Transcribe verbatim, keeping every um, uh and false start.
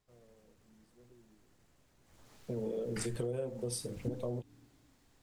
آه، بالنسبة لي آه، ذكريات، بس يعني حاجات عمري